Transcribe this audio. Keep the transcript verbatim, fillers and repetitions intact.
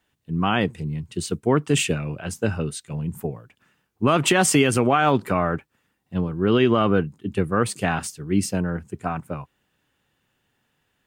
in my opinion, to support the show as the host going forward. Love Jesse as a wild card and would really love a, a diverse cast to recenter the Confo.